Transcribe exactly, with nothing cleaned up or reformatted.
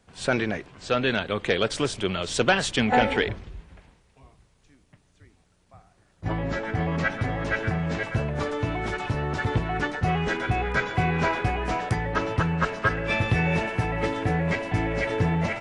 Sunday night. Sunday night. Okay, let's listen to him now. Sebastian Country. One, two, three, five.